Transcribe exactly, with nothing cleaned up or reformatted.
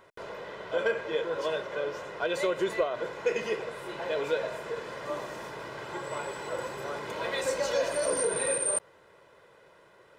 Yeah, the one that's closed. I just saw a juice bar. Yeah. That was it.